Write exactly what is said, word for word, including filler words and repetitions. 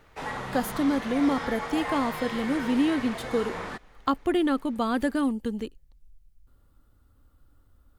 కస్టమర్లు మా ప్రత్యేక ఆఫర్లను వినియోగించుకోరు, అప్పుడే నాకు బాధగా ఉంటుంది.